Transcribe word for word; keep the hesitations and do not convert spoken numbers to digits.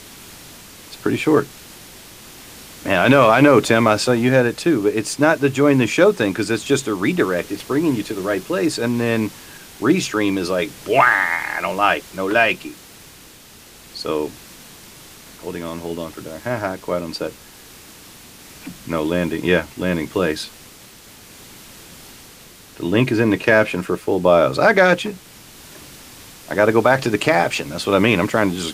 It's pretty short. Man, I know, I know, Tim. I saw you had it too, but it's not the join the show thing because it's just a redirect. It's bringing you to the right place, and then Restream is like, Wah, I don't like, no likey. So, holding on, hold on for dark. Haha, quiet on set. No, landing, yeah, landing place. The link is in the caption for full bios. I got you. I got to go back to the caption. That's what I mean. I'm trying to just